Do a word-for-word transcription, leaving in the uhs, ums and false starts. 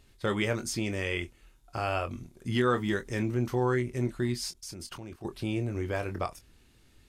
sorry, we haven't seen a um, year-over-year inventory increase since twenty fourteen, and we've added about